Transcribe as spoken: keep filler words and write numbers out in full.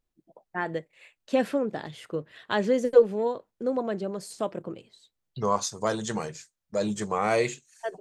Nada, que é fantástico. Às vezes eu vou no Mama Jama só pra comer isso. Nossa, vale demais. Vale demais.